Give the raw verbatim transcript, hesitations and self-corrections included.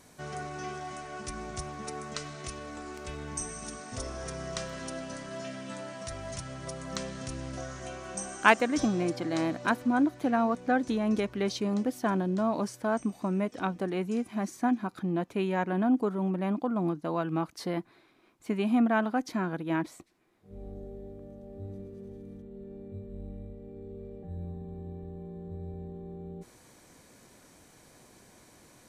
Qadrli dinleyiciler, Asmanlık Tilavatlar diyen gepleşiğinde sanını Ustad Muhammed Abdülaziz Hassan hakkında teyyarlanan gurrun bilen kulluğunuzda olmakçı. Sizi hemralığa çağırıyarız.